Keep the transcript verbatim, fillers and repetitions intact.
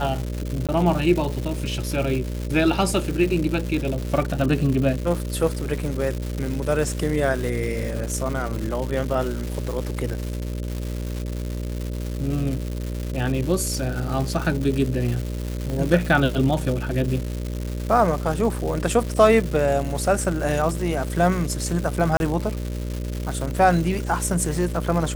دراما رهيبه وتطور في الشخصيه رهيب، زي اللي حصل في بريكنج باد كده. لو اتفرجت على بريكنج باد شفت شفت بريكنج باد، من مدرس كيمياء لصانع اللي هو بيعمل بقى المخدرات وكده. امم يعني بص انصحك بيه جدا، يعني هو بيحكي عن المافيا والحاجات دي. فاهمك هشوفه. انت شفت طيب مسلسل قصدي افلام سلسله افلام هاري بوتر؟ عشان فعلا دي احسن سلسله افلام انا